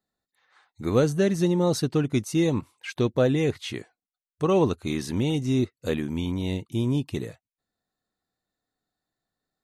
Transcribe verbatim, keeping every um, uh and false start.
Гвоздарь занимался только тем, что полегче — проволока из меди, алюминия и никеля.